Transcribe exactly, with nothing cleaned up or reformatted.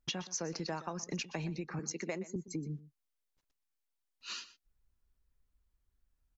Die Mannschaft sollte daraus entsprechende Konsequenzen ziehen.